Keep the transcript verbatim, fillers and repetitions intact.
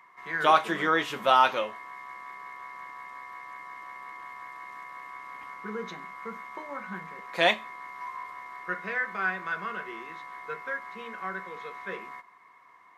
Here, Doctor Yuri Zhivago. Religion for four hundred. Okay. Prepared by Maimonides, the thirteen Articles of Faith